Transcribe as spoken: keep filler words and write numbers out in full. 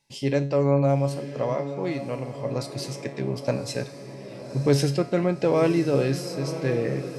gira en torno nada más al trabajo y no a lo mejor las cosas que te gustan hacer. Y pues es totalmente válido, es este